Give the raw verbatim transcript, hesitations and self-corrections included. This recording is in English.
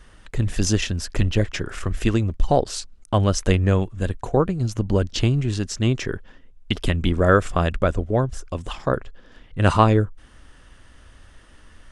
Can physicians conjecture from feeling the pulse, unless they know that according as the blood changes its nature, it can be rarefied by the warmth of the heart in a higher